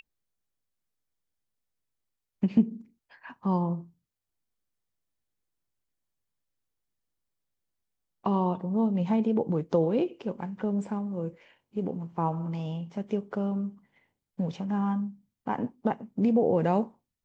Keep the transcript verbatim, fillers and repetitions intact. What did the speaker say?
Ờ. Ờ đúng rồi, mình hay đi bộ buổi tối ấy, kiểu ăn cơm xong rồi đi bộ một vòng nè cho tiêu cơm, ngủ cho ngon. Bạn bạn đi bộ ở đâu?